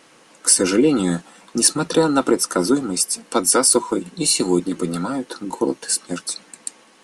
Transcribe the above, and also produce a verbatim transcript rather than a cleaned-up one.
К сожалению, несмотря на предсказуемость, под засухой и сегодня поднимают голод и смерть.